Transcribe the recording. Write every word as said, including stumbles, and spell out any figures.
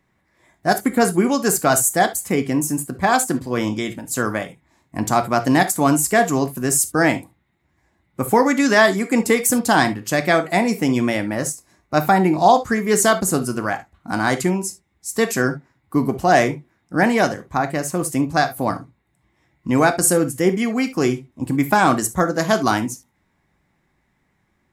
That's because we will discuss steps taken since the past employee engagement survey and talk about the next one scheduled for this spring. Before we do that, you can take some time to check out anything you may have missed by finding all previous episodes of The Wrap on iTunes, Stitcher, Google Play, or any other podcast hosting platform. New episodes debut weekly and can be found as part of the headlines